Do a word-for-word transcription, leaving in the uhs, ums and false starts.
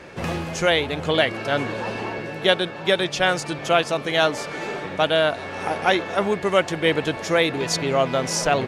trade and collect and get a, get a chance to try something else. But uh, I, I would prefer to be able to trade whiskey rather than sell